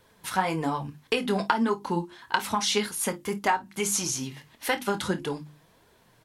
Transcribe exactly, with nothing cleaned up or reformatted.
frein énorme. Aidons Anoko à franchir cette étape décisive. Faites votre don.